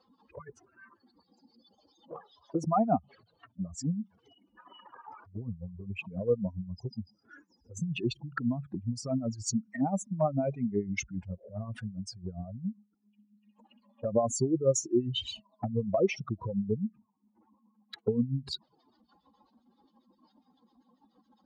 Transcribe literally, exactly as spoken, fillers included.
Das ist meiner. Lass ihn. Oh, dann soll ich die Arbeit machen. Mal gucken. Das ist nämlich echt gut gemacht. Ich muss sagen, als ich zum ersten Mal Nightingale gespielt habe, da fing an zu jagen. Da war es so, dass ich an so ein Waldstück gekommen bin und